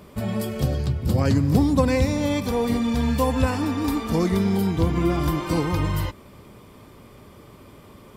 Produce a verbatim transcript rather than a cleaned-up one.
No hay un mundo negro y un mundo blanco y un mundo blanco.